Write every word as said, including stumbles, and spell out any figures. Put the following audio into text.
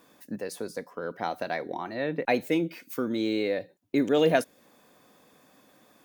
this was the career path that I wanted. I think for me, it really has